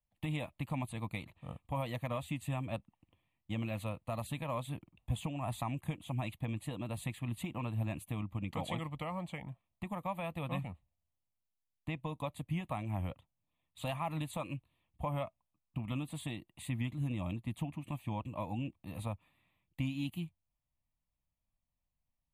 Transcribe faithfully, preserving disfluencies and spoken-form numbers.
det her, det kommer til at gå galt. Ja. Prøv at høre, jeg kan da også sige til ham, at jamen altså, der er der sikkert også personer af samme køn, som har eksperimenteret med deres seksualitet under det her landstævle på den i går. Hvad tænker du på dørhåndtagene? Det kunne da godt være, det var okay. det. Det er både godt til piger og drenge, har jeg hørt. Så jeg har det lidt sådan, prøv at høre, du bliver nødt til at se, se virkeligheden i øjnene. Det er to tusind og fjorten, og unge, altså, det er ikke,